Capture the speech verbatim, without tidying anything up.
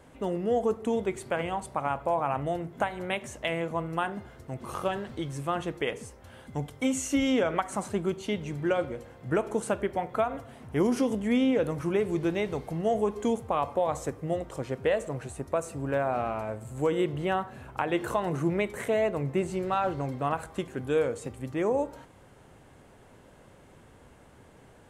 Donc mon retour d'expérience par rapport à la montre Timex Ironman, donc Run X vingt G P S. Donc ici Maxence Rigotier du blog blog course à pied point com et aujourd'hui donc je voulais vous donner donc mon retour par rapport à cette montre G P S. Donc je ne sais pas si vous la voyez bien à l'écran, donc je vous mettrai donc des images donc dans l'article de cette vidéo.